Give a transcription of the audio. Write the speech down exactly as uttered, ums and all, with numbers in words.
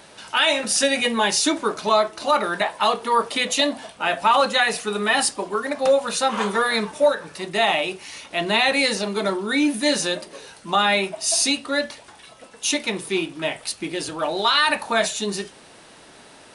I am sitting in my super cluttered outdoor kitchen. I apologize for the mess, but we're going to go over something very important today, and that is I'm going to revisit my secret chicken feed mix, because there were a lot of questions that